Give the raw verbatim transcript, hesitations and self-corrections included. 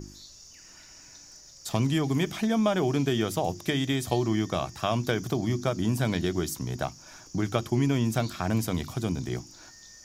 전기요금이 팔 년 만에 오른 데 이어서 업계 일 위 서울우유가 다음 달부터 우유값 인상을 예고했습니다. 물가 도미노 인상 가능성이 커졌는데요.